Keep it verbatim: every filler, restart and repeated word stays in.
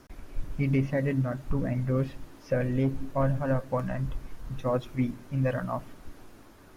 He decided not to endorse Sirleaf or her opponent, George Weah, in the runoff.